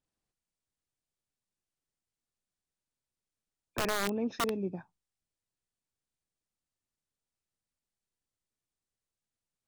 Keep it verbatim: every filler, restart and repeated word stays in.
Pero una infidelidad.